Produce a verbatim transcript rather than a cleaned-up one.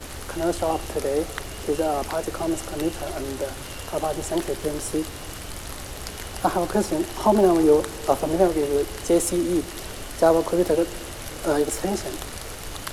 Canal Shop today is a Apache Commons committer and uh, Apache Central P M C. I have a question. How many of you are familiar with J C E, Java Commuter uh, extension?